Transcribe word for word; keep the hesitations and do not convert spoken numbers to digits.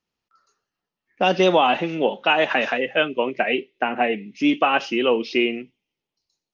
家姐話興和街係喺香港仔，但係唔知巴士路線